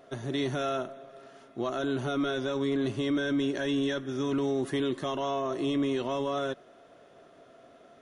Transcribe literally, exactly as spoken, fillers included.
أهلها، وألهم ذوي الهمم أن يبذلوا في الكرائم غوالي.